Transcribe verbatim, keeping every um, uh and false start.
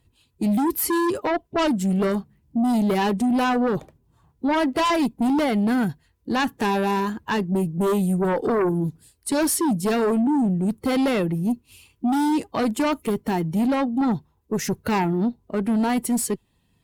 Ìlú tí ó pọ̀ jùlọ ní Ilẹ̀ Adúláwọ̀, wọ́n dá ìpínlẹ̀ náà látara agbègbè ìwọ̀-oòrùn tí ó sì jẹ́ olú-ìlú tẹ́lẹ̀ rí ní ọjọ́ kẹtàdínlọ́gbọ̀n oṣù karùn-ún ọdún nineteen sixty.